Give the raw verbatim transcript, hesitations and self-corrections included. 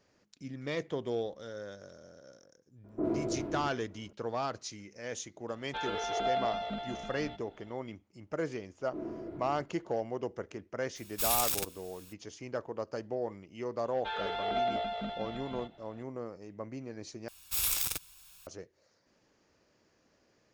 il metodo eh, digitale di trovarci è sicuramente un sistema più freddo che non in, in presenza, ma anche comodo, perché il preside da Agordo, il vice sindaco da Taibon, io da Rocca, i bambini, ognuno, ognuno, i bambini e le insegnanti